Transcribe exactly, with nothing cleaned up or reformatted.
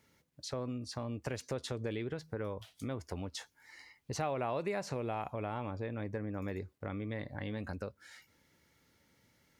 Son, son tres tochos de libros, pero me gustó mucho. Esa o la odias o la, o la amas, ¿eh? No hay término medio, pero a mí me, a mí me encantó.